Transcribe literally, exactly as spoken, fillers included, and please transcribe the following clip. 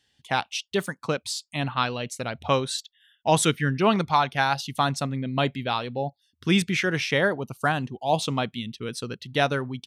catch different clips and highlights that I post. Also, if you're enjoying the podcast, you find something that might be valuable, please be sure to share it with a friend who also might be into it so that together we